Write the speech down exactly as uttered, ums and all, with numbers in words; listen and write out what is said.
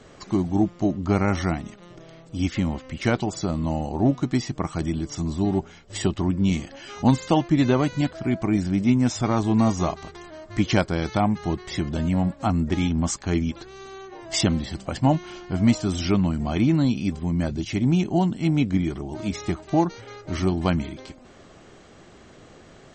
группу «Горожане». Ефимов печатался, но рукописи проходили цензуру все труднее. Он стал передавать некоторые произведения сразу на Запад, печатая там под псевдонимом Андрей Московит. В семьдесят восьмом вместе с женой Мариной и двумя дочерьми он эмигрировал и с тех пор жил в Америке.